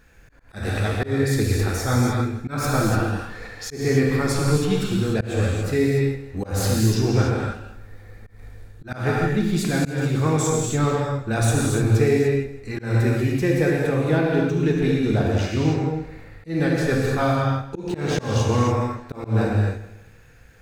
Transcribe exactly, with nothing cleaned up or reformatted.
À déclarer, Seyed Hassan Nasrallah. C'étaient les principaux titres de l'actualité. Voici le journal. La République islamique d'Iran soutient la souveraineté et l'intégrité territoriale de tous les pays de la région et n'acceptera aucun changement dans la